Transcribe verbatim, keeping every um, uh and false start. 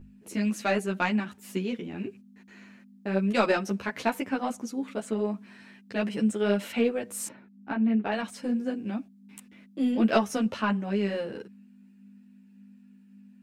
beziehungsweise Weihnachtsserien. Ähm, ja, wir haben so ein paar Klassiker rausgesucht, was so, glaube ich, unsere Favorites an den Weihnachtsfilmen sind, ne? Mhm. Und auch so ein paar neue